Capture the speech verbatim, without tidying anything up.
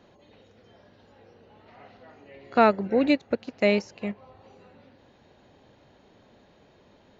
как будет по китайски